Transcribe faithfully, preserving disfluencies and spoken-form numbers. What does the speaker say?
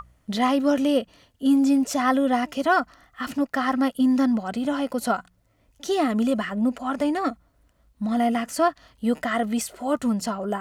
ड्राइभरले इन्जिन चालु राखेर आफ्नो कारमा इन्धन भरिरहेको छ। के हामीले भाग्नु पर्दैन? मलाई लाग्छ यो कार विस्फोट हुन्छ होला।